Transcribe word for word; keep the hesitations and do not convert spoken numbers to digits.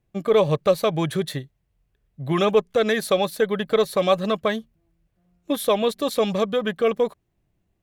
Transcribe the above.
ଙ୍କର ହତାଶା ବୁଝୁଛି, ଗୁଣବତ୍ତା ନେଇ ସମସ୍ୟାଗୁଡ଼ିକର ସମାଧାନ ପାଇଁ ମୁଁ ସମସ୍ତ ସମ୍ଭାବ୍ୟ ବିକଳ୍ପ